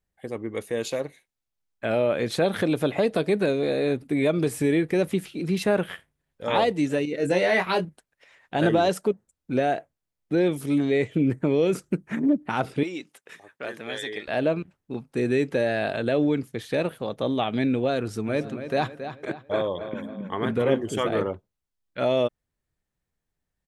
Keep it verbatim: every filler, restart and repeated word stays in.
حيطة بيبقى فيها شرخ. اه الشرخ اللي في الحيطة كده، آه، جنب السرير كده في في في شرخ. اه. عادي زي زي اي حد. انا بقى ايوه. اسكت؟ لا. طفل لأن بص عفريت. رحت حطيت بقى ماسك ايه؟ القلم وابتديت الون في الشرخ واطلع منه بقى رسومات وبتاع. اه، عملت منه اتضربت ساعتها. شجرة. اه